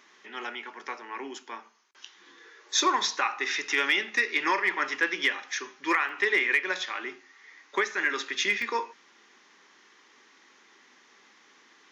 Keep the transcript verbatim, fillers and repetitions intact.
E non l'ha mica portata una ruspa? Sono state effettivamente enormi quantità di ghiaccio durante le ere glaciali. Questa nello specifico